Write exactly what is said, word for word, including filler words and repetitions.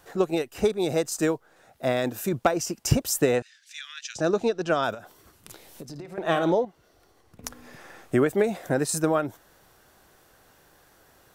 looking at keeping your head still and a few basic tips there for your iron shots. Now looking at the driver, it's a different animal. You with me? Now this is the one